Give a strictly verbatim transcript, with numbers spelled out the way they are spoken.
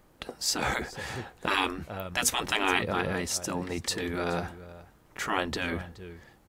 So um, that's one thing I, I, I still need to uh, try and do.